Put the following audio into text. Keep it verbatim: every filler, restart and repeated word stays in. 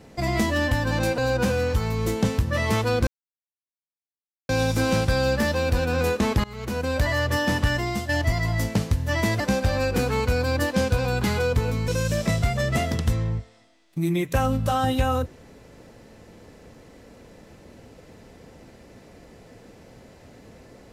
Nginitaw tayo